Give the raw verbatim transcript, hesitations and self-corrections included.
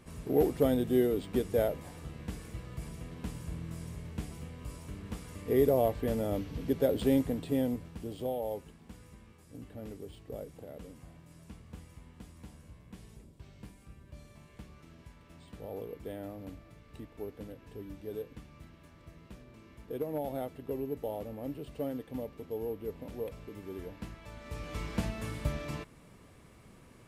But what we're trying to do is get that eight off in a, get that zinc and tin dissolved in kind of a stripe pattern. Just follow it down and keep working it until you get it. They don't all have to go to the bottom. I'm just trying to come up with a little different look for the video.